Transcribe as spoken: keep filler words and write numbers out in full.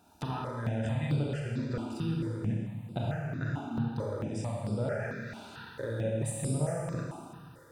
استمرار